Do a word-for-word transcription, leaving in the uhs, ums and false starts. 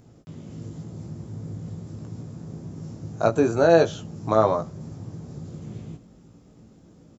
А ты знаешь, мама